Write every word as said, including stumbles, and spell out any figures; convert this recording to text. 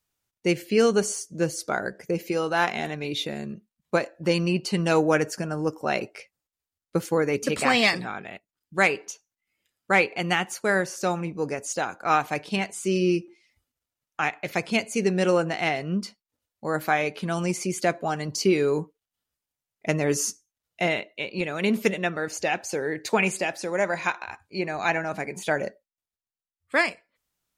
they feel the, the spark, they feel that animation, but they need to know what it's going to look like before they take action on it. Right. Right. And that's where so many people get stuck. Oh, if I can't see, I, if I can't see the middle and the end, or if I can only see step one and two, and there's a, you know, an infinite number of steps or twenty steps or whatever, how, you know, I don't know if I can start it. Right.